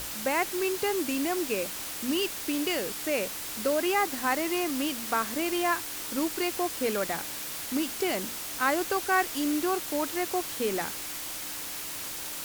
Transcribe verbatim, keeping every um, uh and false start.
Badminton दिनम गे मीद पिंडा से दरिया धारे रे मीद बाहरे रेया रूप रे को खेलोडा मिटन आयतकार इंडोर कोर्ट रे को खेला।